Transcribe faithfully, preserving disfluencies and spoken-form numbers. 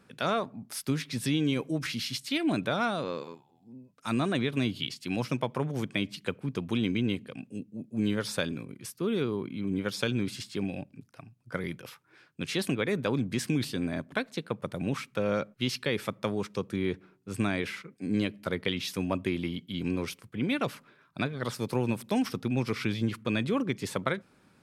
Да, с точки зрения общей системы, да, она, наверное, есть. И можно попробовать найти какую-то более-менее универсальную историю и универсальную систему там, грейдов. Но, честно говоря, это довольно бессмысленная практика, потому что весь кайф от того, что ты знаешь некоторое количество моделей и множество примеров, она как раз вот ровно в том, что ты можешь из них понадергать и собрать